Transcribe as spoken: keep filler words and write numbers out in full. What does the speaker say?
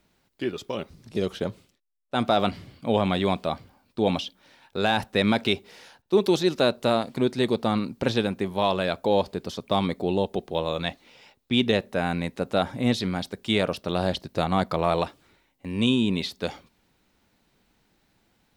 Kiitos paljon. Kiitoksia. Tämän päivän ohjelman juontaa Tuomas Lähteenmäki. Tuntuu siltä, että nyt liikutaan presidentin vaaleja kohti, tuossa tammikuun loppupuolella ne pidetään, niin tätä ensimmäistä kierrosta lähestytään aika lailla Niinistö